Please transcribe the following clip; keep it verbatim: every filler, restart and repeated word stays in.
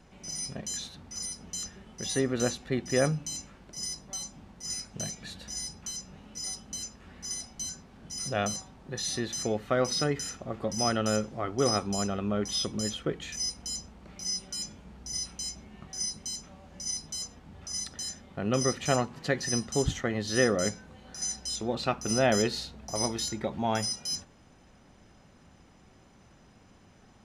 Next. Receivers S P P M. Next. Now this is for failsafe. I've got mine on a. I will have mine on a mode submode switch. A number of channels detected in pulse train is zero. So what's happened there is I've obviously got my